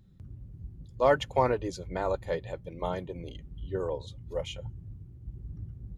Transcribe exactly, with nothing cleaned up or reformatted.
Large quantities of malachite have been mined in the Urals, Russia.